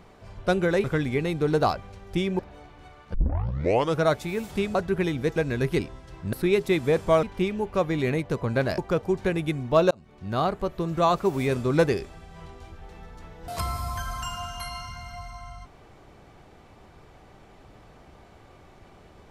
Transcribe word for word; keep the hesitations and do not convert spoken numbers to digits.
தங்களை இணைந்துள்ளதால் திமுக மாநகராட்சியில் திமுககளில் வெற்ற நிலையில் சுயேட்சை வேட்பாளர் திமுகவில் இணைத்துக் கொண்டனர். கூட்டணியின் பலம் நாற்பத்தொன்றாக உயர்ந்துள்ளது.